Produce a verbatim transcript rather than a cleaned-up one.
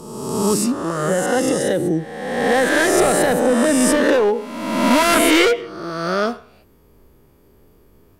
Respect yourself o. Respect yourself o. Gbé mi sókè o.